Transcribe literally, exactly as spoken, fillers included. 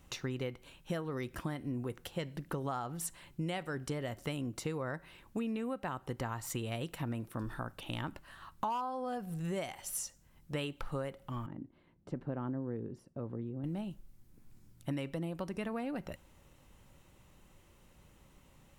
treated Hillary Clinton with kid gloves, never did a thing to her. We knew about the dossier coming from her camp. All of this they put on to put on a ruse over you and me. And they've been able to get away with it.